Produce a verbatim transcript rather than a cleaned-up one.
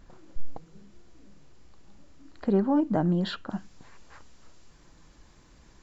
кривой домишка